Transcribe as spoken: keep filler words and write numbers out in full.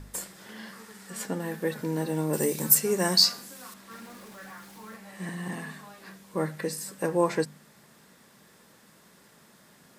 This one I've written, I don't know whether you can see that. Uh, work is uh, water.